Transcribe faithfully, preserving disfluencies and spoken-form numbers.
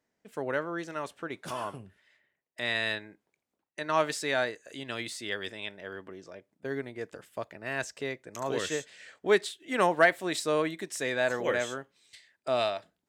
for whatever reason, I was pretty calm. and and obviously, I you know, you see everything, and everybody's like, they're going to get their fucking ass kicked and all this shit. Which, you know, rightfully so. You could say that or whatever. Uh,